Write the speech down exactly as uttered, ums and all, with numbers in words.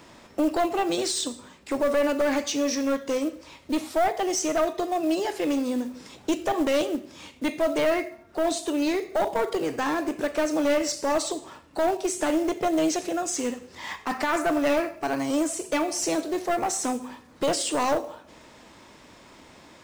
um compromisso que o governador Ratinho Júnior tem de fortalecer a autonomia feminina e também de poder construir oportunidade para que as mulheres possam conquistar independência financeira. A Casa da Mulher Paranaense é um centro de formação pessoal,